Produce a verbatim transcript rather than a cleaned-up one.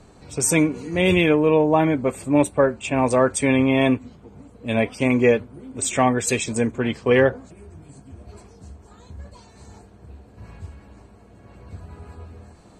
So this thing may need a little alignment, but for the most part, channels are tuning in, and I can get the stronger stations in pretty clear.